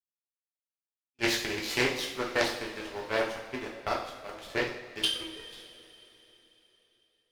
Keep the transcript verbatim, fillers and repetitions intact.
Les creixents protestes dels governs occidentals van ser destruïdes.